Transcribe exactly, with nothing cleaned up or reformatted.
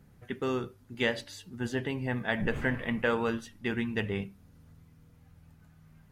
multiple guests visiting him at different intervals during the day.